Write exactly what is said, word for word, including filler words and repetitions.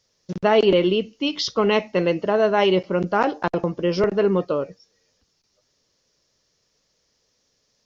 d'aire el·líptics connecten l'entrada d'aire frontal al compressor del motor.